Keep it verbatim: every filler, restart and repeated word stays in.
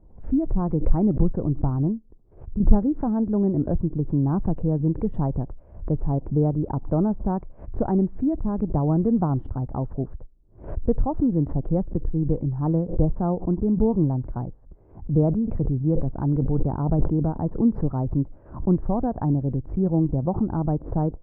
Vier Tage keine Busse und Bahnen? Die Tarifverhandlungen im öffentlichen Nahverkehr sind gescheitert, weshalb Verdi ab Donnerstag zu einem vier Tage dauernden Warnstreik aufruft. Betroffen sind Verkehrsbetriebe in Halle, Dessau und dem Burgenlandkreis. Verdi kritisiert das Angebot der Arbeitgeber als unzureichend und fordert eine Reduzierung der Wochenarbeitszeit